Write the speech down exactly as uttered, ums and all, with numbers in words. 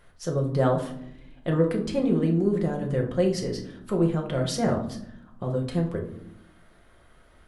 some of Delft, and were continually moved out of their places, for we helped ourselves, although temperate.